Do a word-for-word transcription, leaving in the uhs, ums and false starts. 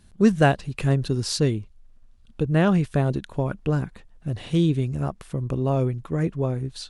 With that he came to the sea, but now he found it quite black, and heaving up from below in great waves.